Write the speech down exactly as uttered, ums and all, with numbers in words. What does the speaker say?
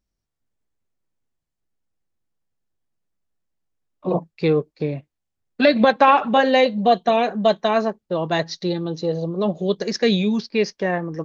Okay okay. Like बता ब, like बता बता सकते हो आप H T M L C S S मतलब होता इसका यूज केस क्या है मतलब